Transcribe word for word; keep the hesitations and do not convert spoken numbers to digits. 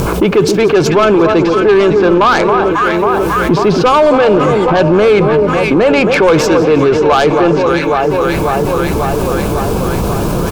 He could speak as one with experience in life. You see, Solomon had made many choices in his life, and